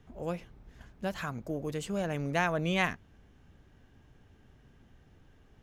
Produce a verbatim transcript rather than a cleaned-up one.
โอ๊ยแล้วถามกูกูจะช่วยอะไรมึงได้วันเนี้ย